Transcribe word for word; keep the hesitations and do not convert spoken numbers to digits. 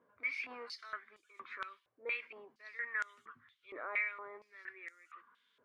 This use of the intro may be better known in Ireland than the original.